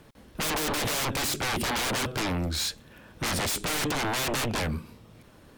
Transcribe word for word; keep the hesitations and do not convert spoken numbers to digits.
and they began to speak in other tongues, as the Spirit reminded them.